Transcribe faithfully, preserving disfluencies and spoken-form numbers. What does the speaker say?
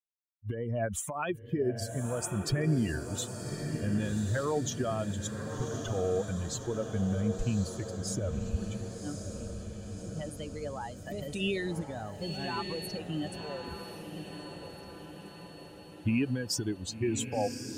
They had five kids in less than ten years, and then Harold's job just took a toll, and they split up in nineteen sixty-seven. Okay. Because they realized that fifty years ago, his job was taking a toll. He admits that it was his fault